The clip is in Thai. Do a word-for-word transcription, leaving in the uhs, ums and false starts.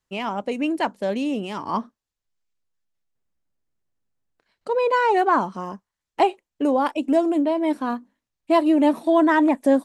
เงี้ยเหรอไปวิ่งจับเซอรี่อย่างเงี้ยเหรอก็ไม่ได้หรือเปล่าคะเอ๊ะหรือว่าอีกเรื่องหนึ่งได้ไหมคะอยากอยู่ในโคนันอยากเจอ